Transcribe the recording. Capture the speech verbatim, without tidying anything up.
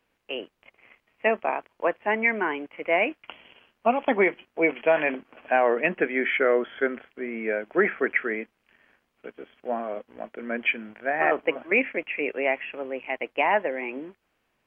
eight. So, Bob, what's on your mind today? I don't think we've we've done in our interview show since the uh, grief retreat. So I just want, want to mention that. Well, the grief retreat, we actually had a gathering